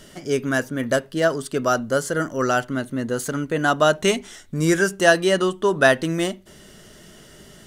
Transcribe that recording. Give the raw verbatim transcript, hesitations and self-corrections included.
एक मैच में डक किया, उसके बाद दस रन और लास्ट मैच में दस रन पे नाबाद थे। नीरज त्यागी है दोस्तों बैटिंग में